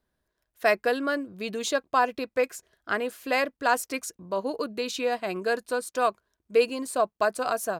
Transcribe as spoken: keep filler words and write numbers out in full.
Fackelmann विदूषक party pics आनी फ्लॅर plastics बहुउद्देशीय हँगर चो स्टॉक बेगीन सोंपपाचो आसा.